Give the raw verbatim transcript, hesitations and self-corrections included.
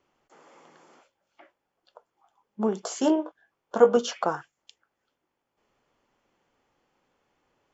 мультфильм про бычка